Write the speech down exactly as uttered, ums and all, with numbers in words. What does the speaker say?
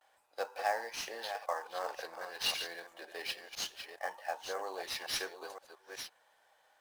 The parishes are not administrative divisions and have no relationship with the bishop.